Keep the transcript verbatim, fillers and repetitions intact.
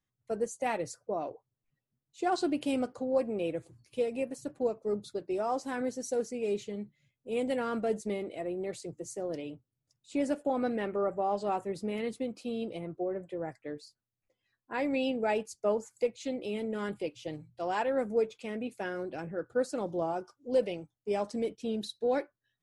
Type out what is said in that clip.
for the status quo. She also became a coordinator for caregiver support groups with the Alzheimer's Association and an ombudsman at a nursing facility. She is a former member of AllsAuthors management team and board of directors. Irene writes both fiction and nonfiction, the latter of which can be found on her personal blog, Living, the Ultimate Team Sport,